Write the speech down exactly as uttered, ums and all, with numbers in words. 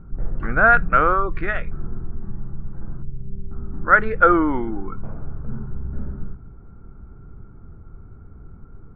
Do that? Okay. Ready? Oh.